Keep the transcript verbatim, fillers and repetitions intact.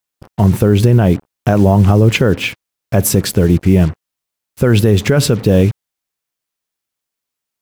on Thursday night at Long Hollow Church at six thirty p.m. Thursday's dress-up day